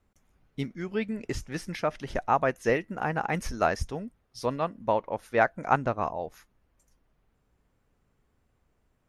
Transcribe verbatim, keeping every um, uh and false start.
Im Übrigen ist wissenschaftliche Arbeit selten eine Einzelleistung, sondern baut auf Werken anderer auf.